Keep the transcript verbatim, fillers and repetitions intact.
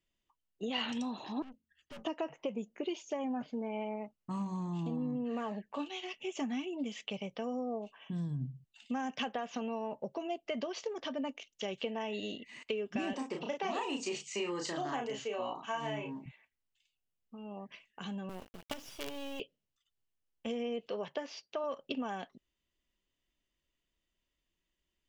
いや、もうほんと高くてびっくりしちゃいますね。ああ、うん、まあ、お米だけじゃないんですけれど、うん。まあ、ただ、その、お米ってどうしても食べなくちゃいけないっていうね、か、だって食べたい。毎日必要じゃそうなないんですよ。ですか。うはい。ん。もう、あの、私、えっと、私と今